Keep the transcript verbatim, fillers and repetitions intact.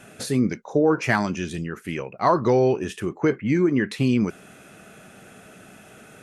Addressing the core challenges in your field. Our goal is to equip you and your team with